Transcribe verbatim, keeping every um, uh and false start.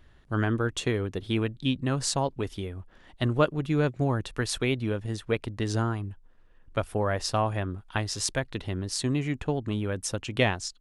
Remember, too, that he would eat no salt with you, and what would you have more to persuade you of his wicked design? Before I saw him, I suspected him as soon as you told me you had such a guest.